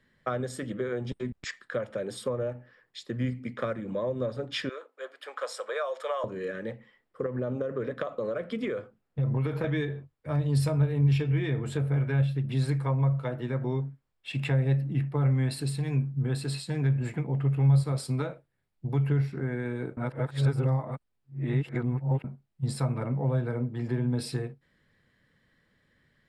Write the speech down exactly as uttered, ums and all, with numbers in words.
tanesi gibi önce küçük bir kar tanesi, sonra işte büyük bir kar yumağı, ondan sonra çığ ve bütün kasabayı altına alıyor yani. Problemler böyle katlanarak gidiyor. Ya burada tabii yani insanlar endişe duyuyor ya, bu sefer de işte gizli kalmak kaydıyla bu şikayet ihbar müessesesinin müessesesinin de düzgün oturtulması aslında bu tür e, arkadaşlar e, insanların olayların bildirilmesi